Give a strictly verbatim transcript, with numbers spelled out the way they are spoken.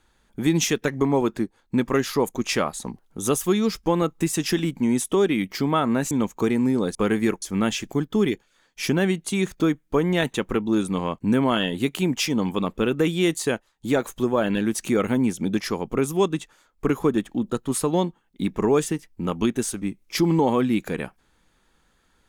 Він ще, так би мовити, не пройшов кучасом. За свою ж понад тисячолітню історію чума настільки вкорінилась перевірку в нашій культурі, що навіть ті, хто й поняття приблизного не має, яким чином вона передається, як впливає на людський організм і до чого призводить, приходять у тату-салон і просять набити собі чумного лікаря.